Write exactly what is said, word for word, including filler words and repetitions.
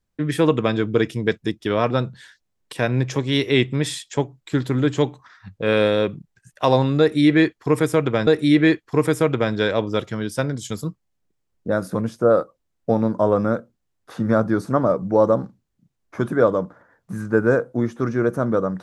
gibi bir şey olurdu bence Breaking Bad'deki gibi. Harbiden kendini çok iyi eğitmiş, çok kültürlü, çok e, alanında iyi bir profesördü bence. İyi bir profesördü bence Abuzer Kömürcü. Sen ne düşünüyorsun? Yani sonuçta onun alanı kimya diyorsun ama bu adam kötü bir adam. Dizide de uyuşturucu üreten bir adam.